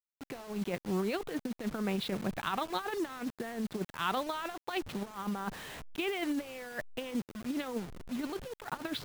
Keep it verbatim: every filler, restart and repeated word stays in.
go and get real business information without a lot of nonsense, without a lot of like drama. Get in there and, you know, you're looking for other